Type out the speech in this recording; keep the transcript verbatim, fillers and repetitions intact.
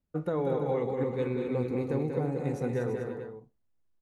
o, o lo, lo que el- los turistas buscan en Santiago.